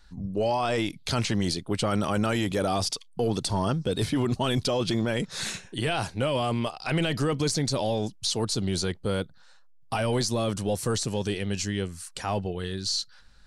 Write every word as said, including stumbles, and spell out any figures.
why country music, which I, I know you get asked all the time, but if you wouldn't mind indulging me. Yeah, no, um, I mean, I grew up listening to all sorts of music, but I always loved, well, first of all, the imagery of cowboys.